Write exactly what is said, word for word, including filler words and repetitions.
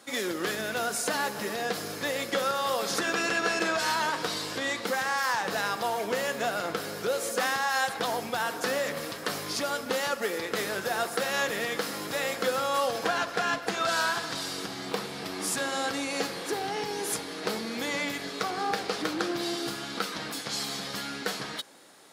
In a second, they go shibby-dibby-doo-ah. Big pride, I'm a winner. The size of my dick, Chaneri is outstanding. They go wap-a-doo-ah. Sunny days are made for you.